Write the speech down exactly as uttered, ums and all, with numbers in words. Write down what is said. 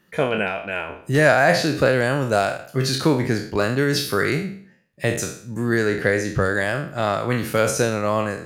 coming out now. Yeah, I actually played around with that, which is cool because Blender is free. It's a really crazy program. Uh, when you first turn it on, it